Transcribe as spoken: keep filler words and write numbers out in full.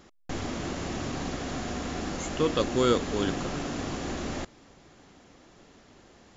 что такое олько